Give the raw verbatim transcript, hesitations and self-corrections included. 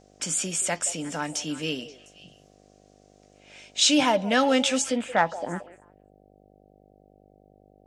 to see sex scenes on T V. She had no interest in sex